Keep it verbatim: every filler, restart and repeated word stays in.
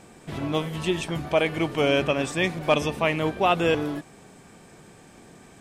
No widzieliśmy parę grup tanecznych, bardzo fajne układy.